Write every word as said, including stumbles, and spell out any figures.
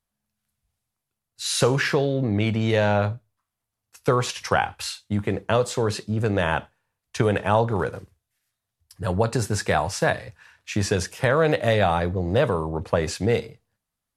social media thirst traps. You can outsource even that to an algorithm. Now, what does this gal say? She says, Karen A I will never replace me.